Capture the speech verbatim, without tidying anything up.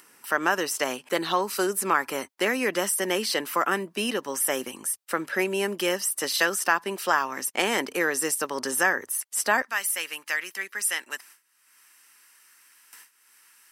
For Mother's Day, then Whole Foods Market. They're your destination for unbeatable savings. From premium gifts to show-stopping flowers and irresistible desserts. Start by saving thirty-three percent with